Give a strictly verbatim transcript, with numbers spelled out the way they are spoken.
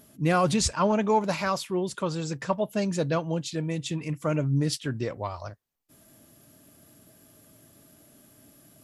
Now, just I want to go over the house rules because there's a couple things I don't want you to mention in front of Mister Ditweiler.